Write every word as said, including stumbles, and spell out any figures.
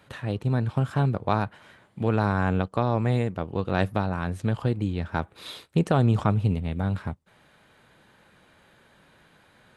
ไทยที่มันค่อนข้างแบบว่าโบราณแล้วก็ไม่แบบ work life balance ไม่ค่อยดีอะครับนี่จอยมีความเห็นยังไงบ้างครับ